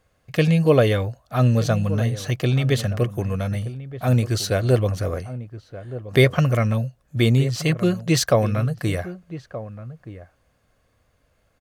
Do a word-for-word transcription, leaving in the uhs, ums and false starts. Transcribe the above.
साइकेलनि गलायाव आं मोजां मोननाय साइकेलनि बेसेनफोरखौ नुनानै आंनि गोसोआ लोरबां जाबाय। बे फानग्रानाव बेनि जेबो डिसकाउन्टआनो गैया।